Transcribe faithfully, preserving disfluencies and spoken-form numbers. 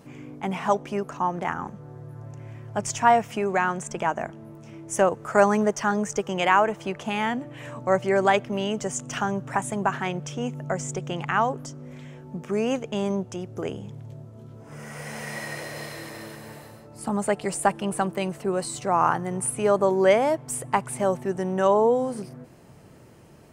and help you calm down. Let's try a few rounds together. So curling the tongue, sticking it out if you can, or if you're like me, just tongue pressing behind teeth or sticking out. Breathe in deeply. It's almost like you're sucking something through a straw, and then seal the lips, exhale through the nose.